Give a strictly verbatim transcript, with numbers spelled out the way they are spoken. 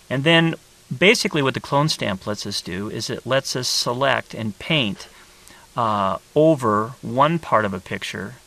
And then basically what the clone stamp lets us do is it lets us select and paint uh, over one part of a picture